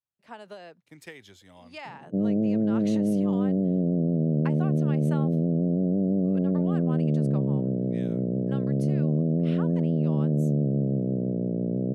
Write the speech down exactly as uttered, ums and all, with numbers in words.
kind of the contagious yawn. Yeah, like the obnoxious yawn. I thought to myself, number one, why don't you just go home? Yeah. Number two, how many yawns